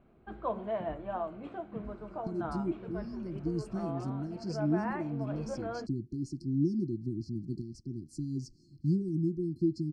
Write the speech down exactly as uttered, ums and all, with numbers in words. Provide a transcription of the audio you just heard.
Do all of these things and not just limiting the message to a basic limited version of the gospel that says you are a newborn creature